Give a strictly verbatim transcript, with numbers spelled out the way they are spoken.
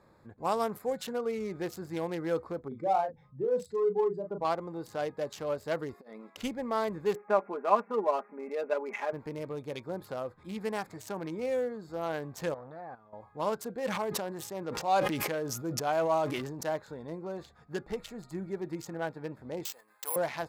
While unfortunately this is the only real clip we got, there are storyboards at the bottom of the site that show us everything. Keep in mind this stuff was also lost media that we haven't been able to get a glimpse of, even after so many years, uh, until now. While it's a bit hard to understand the plot because the dialogue isn't actually in English, the pictures do give a decent amount of information. Dora has